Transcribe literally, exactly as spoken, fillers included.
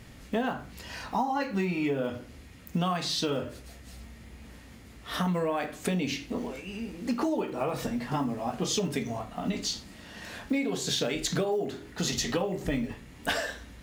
Yeah, I like the uh, nice uh, hammerite finish. They call it that, I think, hammerite or something like that. And it's, needless to say, it's gold, because it's a gold finger.